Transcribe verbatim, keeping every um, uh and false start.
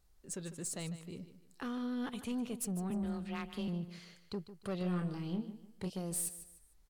sort of the same for you? Uh, I think it's more nerve-wracking to put it online because